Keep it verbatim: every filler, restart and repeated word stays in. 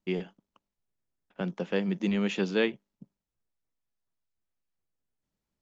هي. فانت فاهم الدنيا ماشيه ازاي.